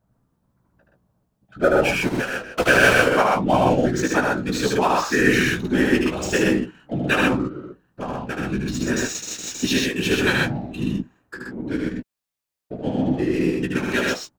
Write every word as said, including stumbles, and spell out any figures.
Vraiment, c'est pas la déception, c'est juste, mais c'est en termes de business, j'ai j'ai qui de et de commerce.